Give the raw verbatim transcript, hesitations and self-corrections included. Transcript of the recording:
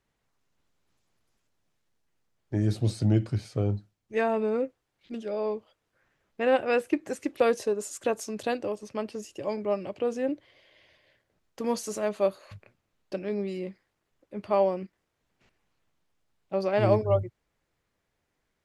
Nee, es muss symmetrisch sein. Ja, ne? Finde ich auch. Ja, da- aber es gibt, es gibt Leute, das ist gerade so ein Trend auch, dass manche sich die Augenbrauen abrasieren. Du musst es einfach dann irgendwie empowern. Also eine Augenbraue Nee. geht.